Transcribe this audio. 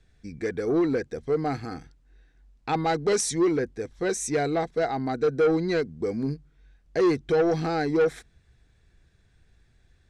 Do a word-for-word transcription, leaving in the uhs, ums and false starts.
geɖewo le teƒe ma hã. Amagbe siwo le teƒe sia la ƒe amadedewo nye gbemu eye tɔwo hã yɔ